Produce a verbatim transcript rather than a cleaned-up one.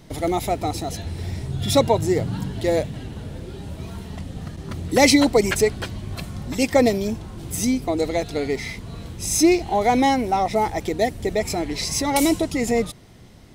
Vraiment faire attention à ça. Tout ça pour dire que la géopolitique, l'économie dit qu'on devrait être riche. Si on ramène l'argent à Québec, Québec s'enrichit. Si on ramène toutes les industries,